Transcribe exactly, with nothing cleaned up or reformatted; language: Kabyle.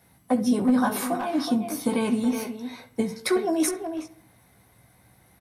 ad d-yawi ɣef wammak n tefrarit d tulmis.